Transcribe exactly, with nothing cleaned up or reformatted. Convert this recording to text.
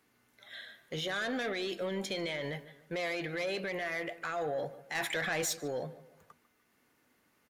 Jean-Marie Untinen married Ray Bernard Auel after high school.